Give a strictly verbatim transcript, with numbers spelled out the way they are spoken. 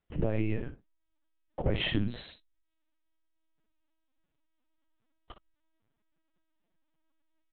play uh, questions.